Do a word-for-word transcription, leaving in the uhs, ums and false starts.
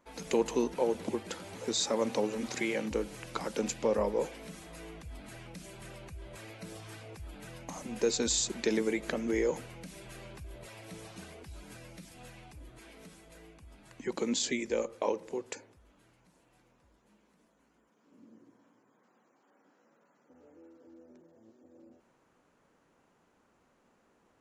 The total output is seven thousand three hundred cartons per hour. And this is delivery conveyor. You can see the output.